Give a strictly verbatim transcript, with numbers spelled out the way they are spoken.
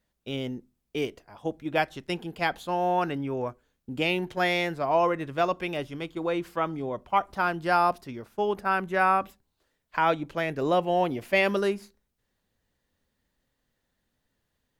in it. I hope you got your thinking caps on and your game plans are already developing as you make your way from your part-time jobs to your full-time jobs, how you plan to love on your families.